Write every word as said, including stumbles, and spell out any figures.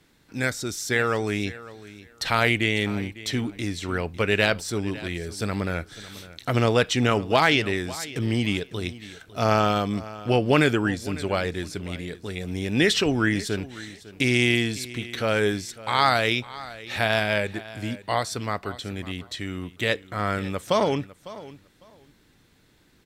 necessarily tied in to Israel, but it absolutely is, and I'm gonna I'm gonna let you know why it is immediately. Um, well, one of the reasons why it is immediately, and the initial reason is because I had the awesome opportunity to get on the phone